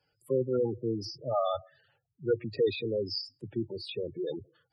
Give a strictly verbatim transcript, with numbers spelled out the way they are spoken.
furthering his uh, reputation as the people's champion.